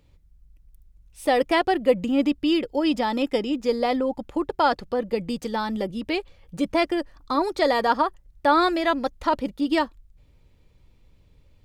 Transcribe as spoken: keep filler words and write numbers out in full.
सड़कै पर गड्डियें दी भीड़ होई जाने करी जेल्लै लोक फुटपाथ उप्पर गड्डी चलान लगी पे जित्थै क अ'ऊं चलै दा हा तां मेरा मत्था फिरकी गेआ।